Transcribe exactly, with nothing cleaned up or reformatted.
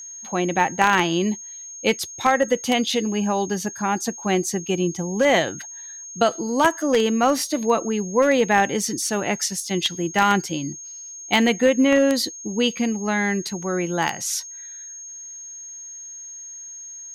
point about dying. It's part of the tension we hold as a consequence of getting to live. But luckily, most of what we worry about isn't so existentially daunting. And the good news, we can learn to worry less.